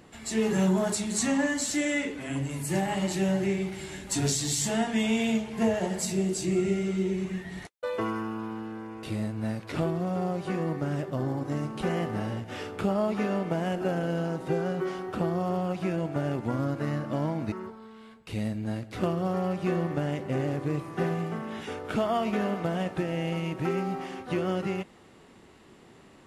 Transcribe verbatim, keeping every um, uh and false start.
值得我去珍惜，而你在这里，就是生命的奇迹。Can I call you my own? And can I call you my lover? Call you my one and only? Can I call you my everything? Call you my baby? You're the